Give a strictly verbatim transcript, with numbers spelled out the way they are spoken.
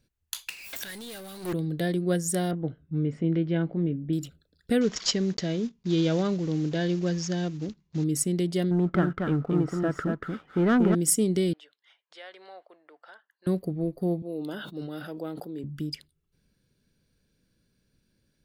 Ani yawangula omudaali gwa zzaabu mu misinde gya nkumi bbiri? Peruth Chemutai ye yawangula omudaali gwa zzaabu mu misinde gya mita enkumi ssatu era ng'emisinde egyo gyalimu okudduka n'okubuuka obuuma mu mwaka gwa nkumi bbiri.